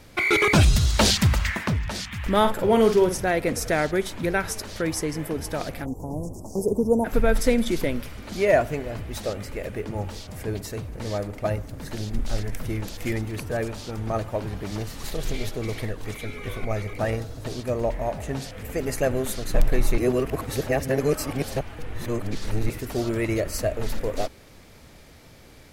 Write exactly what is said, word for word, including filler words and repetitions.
Mark, a one-all draw today against Stourbridge, your last pre-season for the start of campaign. Was it a good run out for both teams, do you think? Yeah, I think uh, we're starting to get a bit more fluency in the way we're playing. Obviously, having a few few injuries today, with Malachi was a big miss. I still think we're still looking at different different ways of playing. I think we've got a lot of options. Fitness levels, like I said, pre-season, it will look so before we really get settled, but that